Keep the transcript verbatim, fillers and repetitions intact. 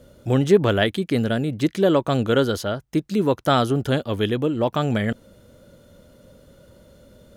म्हणजे भलायकी केंद्रांनी जितल्या लोकांक गरज आसा, तितलीं वखदां आजून थंय अवेलेबल लोकांक मेळनात.